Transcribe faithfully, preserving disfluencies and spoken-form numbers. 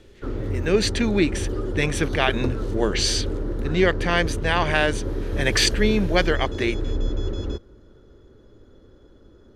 In those two weeks, things have gotten worse. The New York Times now has an extreme weather update